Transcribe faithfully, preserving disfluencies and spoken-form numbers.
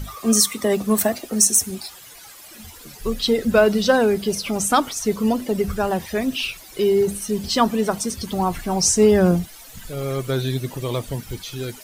On discute avec Moffat au Sismic. Ok, bah déjà, euh, question simple, c'est comment que tu as découvert la funk et c'est qui un peu les artistes qui t'ont influencé euh... Euh, bah, j'ai découvert la funk petit avec